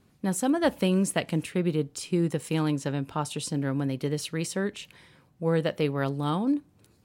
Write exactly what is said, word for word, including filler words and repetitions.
Now, some of the things that contributed to the feelings of imposter syndrome when they did this research were that they were alone,